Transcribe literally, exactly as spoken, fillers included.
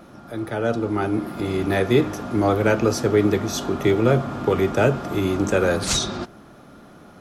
Encara roman inèdit, malgrat la seva indiscutible qualitat i interès.